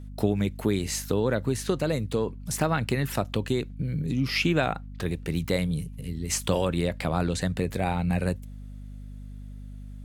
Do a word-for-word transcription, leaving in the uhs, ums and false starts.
come questo. Ora, questo talento stava anche nel fatto che mh, riusciva, perché per i temi e le storie a cavallo sempre tra narrativa